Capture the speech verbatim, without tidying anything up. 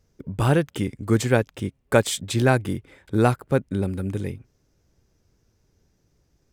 ꯚꯥꯔꯠꯀꯤ ꯒꯨꯖꯔꯥꯠꯀꯤ ꯀꯆ ꯖꯤꯂꯥꯒꯤ ꯂꯈꯄꯠ ꯂꯝꯗꯝꯗ ꯂꯩ꯫